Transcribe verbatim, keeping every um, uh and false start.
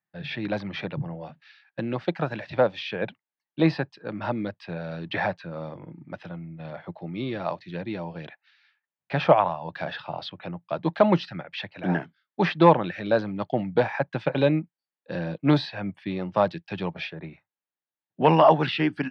شيء لازم نشير أبو نواف، إنه فكرة الاحتفاء في الشعر ليست مهمة جهات مثلا حكومية أو تجارية أو غيره. كشعراء وكأشخاص وكنقاد وكمجتمع بشكل عام، نعم. وش دورنا الحين لازم نقوم به حتى فعلا نسهم في إنضاج التجربة الشعرية؟ والله أول شيء في